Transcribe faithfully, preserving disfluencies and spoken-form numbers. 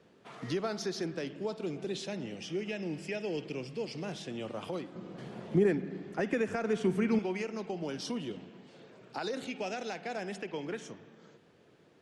Llevan sesenta y cuatro en tres años y hoy ha anunciado otros dos más, señor Rajoy. Miren, hay que dejar de sufrir un gobierno como el suyo, alérgico a dar la cara en este Congreso.